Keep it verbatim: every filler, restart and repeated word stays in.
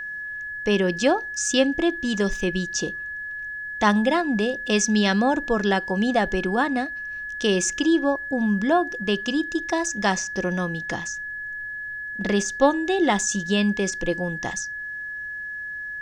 Pero yo siempre pido ceviche. Tan grande es mi amor por la comida peruana que escribo un blog de críticas gastronómicas. Responde las siguientes preguntas.